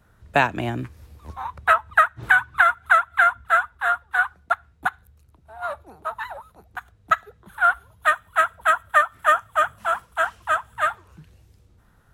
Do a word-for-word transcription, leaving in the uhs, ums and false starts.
Batman.